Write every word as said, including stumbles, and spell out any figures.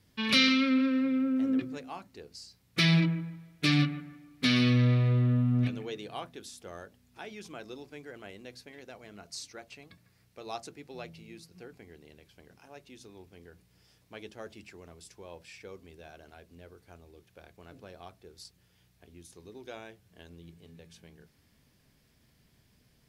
And then we play octaves. And the way the octaves start, I use my little finger and my index finger. That way I'm not stretching. But lots of people like to use the third finger and the index finger. I like to use the little finger. My guitar teacher when I was twelve showed me that, and I've never kind of looked back. When I play octaves, I use the little guy and the index finger.